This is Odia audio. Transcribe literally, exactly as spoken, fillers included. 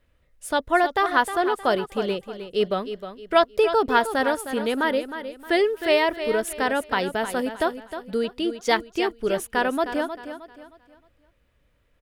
ସଫଳତା ହାସଲ କରିଥିଲେ ଏବଂ ପ୍ରତ୍ୟେକ ଭାଷାର ସିନେମାରେ ଫିଲ୍ମଫେୟାର ପୁରସ୍କାର ପାଇବା ସହିତ ଦୁଇଟି ଜାତୀୟ ପୁରସ୍କାର ମଧ୍ୟ